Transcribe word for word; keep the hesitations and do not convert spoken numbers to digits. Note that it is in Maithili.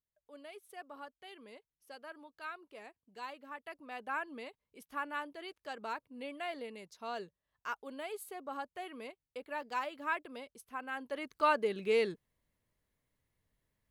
उन्नैस सए बहत्तरि मे सदरमुकामकेँ गाइघाटक मैदानमे स्थानान्तरित करबाक निर्णय लेने छल आ उन्नैस सए बहत्तरि मे एकरा गाइघाटमे स्थानान्तरित कऽ देल गेल।